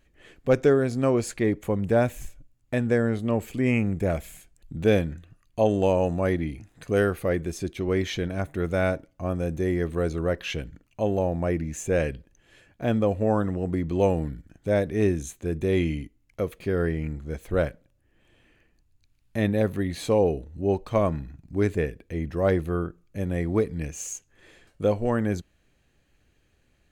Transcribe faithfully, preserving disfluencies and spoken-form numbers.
But there is no escape from death, and there is no fleeing death. Then Allah Almighty clarified the situation after that on the day of resurrection. Allah Almighty said, "And the horn will be blown, that is the day of carrying the threat. And every soul will come with it a driver and a witness. The horn is